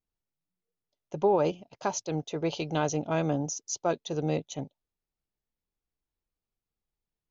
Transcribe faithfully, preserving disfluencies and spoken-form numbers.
The boy, accustomed to recognizing omens, spoke to the merchant.